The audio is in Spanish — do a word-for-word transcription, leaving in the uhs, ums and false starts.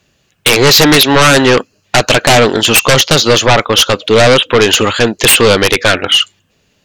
En ese mismo año, atracaron en sus costas dos barcos capturados por insurgentes sudamericanos.